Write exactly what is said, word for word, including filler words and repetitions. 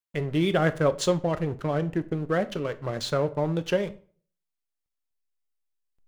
Indeed, I felt somewhat inclined to congratulate myself on the change.